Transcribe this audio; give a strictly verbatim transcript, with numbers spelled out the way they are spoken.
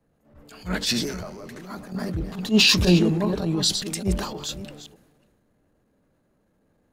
How can I be putting sugar in your mouth and you're spitting it out?